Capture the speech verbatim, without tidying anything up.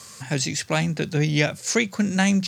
has explained that the uh, frequent name